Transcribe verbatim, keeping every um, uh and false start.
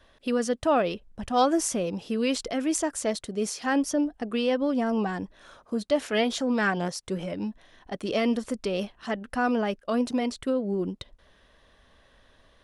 He was a Tory, but all the same he wished every success to this handsome, agreeable young man, whose deferential manners to him, at the end of the day, had come like ointment to a wound.